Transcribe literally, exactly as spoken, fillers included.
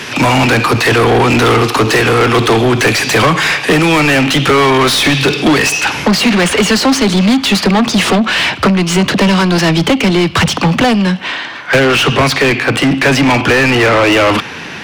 d'un côté le Rhône, de l'autre côté l'autoroute, et cetera. Et nous, on est un petit peu au sud-ouest. Au sud-ouest. Et ce sont ces limites, justement, qui font, comme le disait tout à l'heure un de nos invités, qu'elle est pratiquement pleine. Euh, je pense qu'elle est quasiment pleine. Il y a, il y a